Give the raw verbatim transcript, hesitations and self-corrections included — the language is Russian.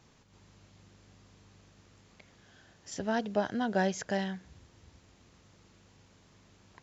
свадьба ногайская